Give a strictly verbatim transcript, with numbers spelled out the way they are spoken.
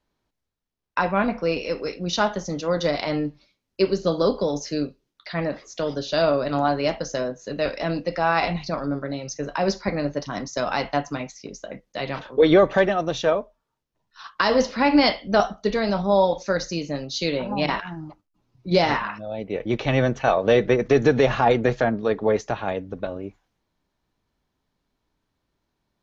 ironically, it, we shot this in Georgia, and it was the locals who kind of stole the show in a lot of the episodes. So the, um, the guy, and I don't remember names because I was pregnant at the time, so I, that's my excuse. I, I don't. Were you were pregnant on the show? I was pregnant the, the, during the whole first season shooting. Oh, yeah, wow. Yeah. I have no idea. You can't even tell. They, they, they did they hide? They found like ways to hide the belly.